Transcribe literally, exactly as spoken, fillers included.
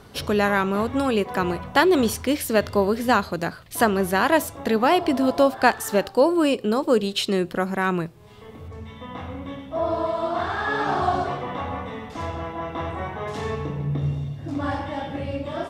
школярами-однолітками та на міських святкових заходах. Саме зараз триває підготовка святкової новорічної програми.